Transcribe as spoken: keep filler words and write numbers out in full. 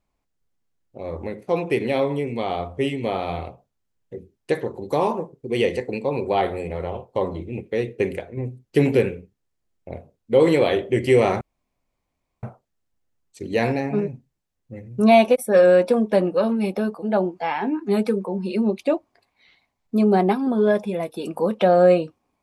Ờ, mình không tìm nhau nhưng mà khi mà chắc là cũng có thôi. Bây giờ chắc cũng có một vài người nào đó còn giữ một cái tình cảm chung tình. Ờ, đối như vậy được chưa ạ? Sự gian Ừ. nan. Ừ. Nghe cái sự trung tình của ông thì tôi cũng đồng cảm, nói chung cũng hiểu một chút. Nhưng mà nắng mưa thì là chuyện của trời.